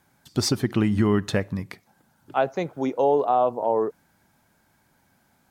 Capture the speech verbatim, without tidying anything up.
specifically your technique? I think we all have our